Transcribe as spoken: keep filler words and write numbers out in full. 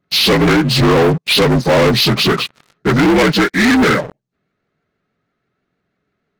seven eight zero, seven five six six. If you would like to email